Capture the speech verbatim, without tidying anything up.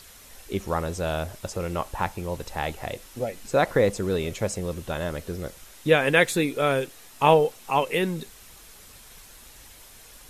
if runners are, are sort of not packing all the tag hate. Right. So that creates a really interesting little dynamic, doesn't it? Yeah, and actually, uh, I'll I'll end